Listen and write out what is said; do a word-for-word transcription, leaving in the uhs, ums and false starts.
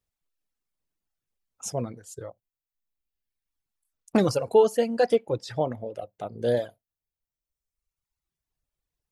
そうなんですよ。でもその高専が結構地方の方だったんで